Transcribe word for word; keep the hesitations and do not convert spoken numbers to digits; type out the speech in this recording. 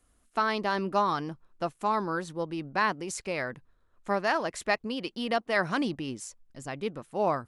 Find I'm gone, the farmers will be badly scared, for they'll expect me to eat up their honeybees, as I did before.